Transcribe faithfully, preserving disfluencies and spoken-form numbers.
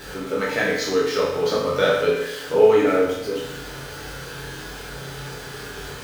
the mechanics workshop or something like that, but, or, you know,